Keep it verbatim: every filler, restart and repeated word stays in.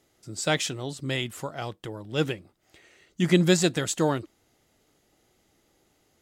and sectionals made for outdoor living. You can visit their store in